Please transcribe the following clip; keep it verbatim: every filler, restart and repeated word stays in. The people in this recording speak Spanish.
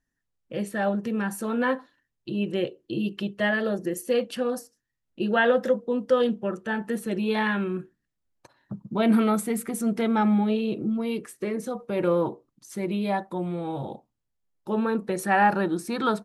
esa última zona y, de, y quitar a los desechos. Igual otro punto importante sería, mm, bueno, no sé, es que es un tema muy, muy extenso, pero sería como cómo empezar a reducirlos,